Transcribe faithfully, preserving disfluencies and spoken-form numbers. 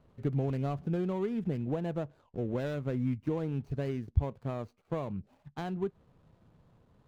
Good morning, afternoon or evening, whenever or wherever you join today's podcast from. And with